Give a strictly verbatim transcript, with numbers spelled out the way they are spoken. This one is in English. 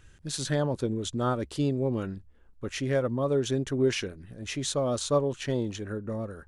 Missus Hamilton was not a keen woman, but she had a mother's intuition, and she saw a subtle change in her daughter.